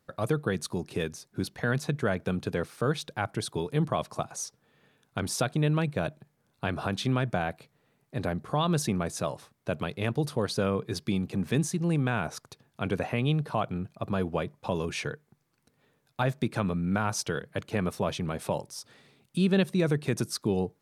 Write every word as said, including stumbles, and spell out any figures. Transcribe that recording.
other grade school kids whose parents had dragged them to their first after-school improv class. I'm sucking in my gut, I'm hunching my back, and I'm promising myself that my ample torso is being convincingly masked under the hanging cotton of my white polo shirt. I've become a master at camouflaging my faults, even if the other kids at school